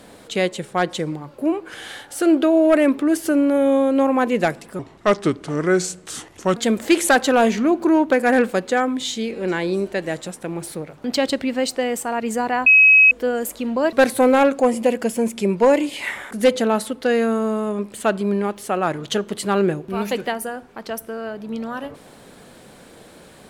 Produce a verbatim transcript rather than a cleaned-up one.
Ceea ce facem acum sunt două ore în plus în norma didactică. Atât, în rest facem fix același lucru pe care îl făceam și înainte de această măsură. În ceea ce privește salarizarea, schimbări? Personal consider că sunt schimbări. zece la sută s-a diminuat salariul, cel puțin al meu. Vă afectează această diminuare?